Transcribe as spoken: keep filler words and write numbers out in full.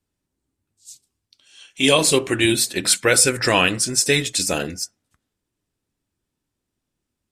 He also produced expressive drawings and stage designs.